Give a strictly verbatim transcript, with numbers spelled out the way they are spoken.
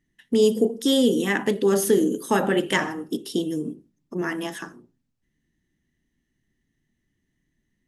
มีคุกกี้อย่างเงี้ยเป็นตัวสื่อคอยบริการอีกทีหนึ่งประมาณเนี้ยค่ะ